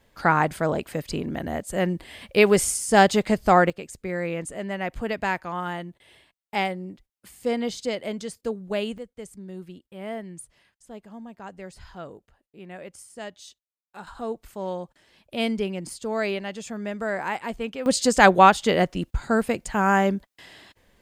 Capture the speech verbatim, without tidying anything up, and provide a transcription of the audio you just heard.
cried for like fifteen minutes. And it was such a cathartic experience. And then I put it back on and finished it. And just the way that this movie ends, it's like, oh my God, there's hope. You know, it's such a hopeful ending and story. And I just remember, I, I think it was just, I watched it at the perfect time